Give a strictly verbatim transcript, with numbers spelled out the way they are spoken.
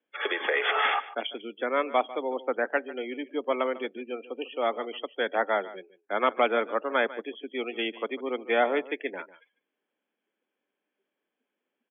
রাষ্ট্রদূত জানান, বাস্তব অবস্থা দেখার জন্য ইউরোপীয় পার্লামেন্টের দুইজন সদস্য আগামী সপ্তাহে ঢাকা আসবেন। রানা প্লাজার ঘটনায় প্রতিশ্রুতি অনুযায়ী ক্ষতিপূরণ দেওয়া হয়েছে কিনা